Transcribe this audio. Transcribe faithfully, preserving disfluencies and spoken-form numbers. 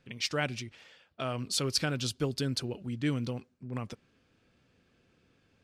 strategy. Um, so it's kind of just built into what we do, and don't, we don't have to